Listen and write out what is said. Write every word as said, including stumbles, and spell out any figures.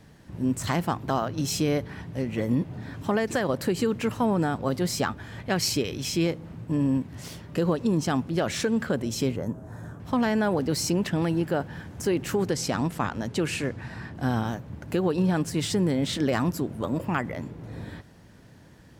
嗯，采访到一些呃人。后来在我退休之后呢，我就想要写一些嗯，给我印象比较深刻的一些人。后来呢，我就形成了一个最初的想法呢，就是呃，给我印象最深的人是两组文化人。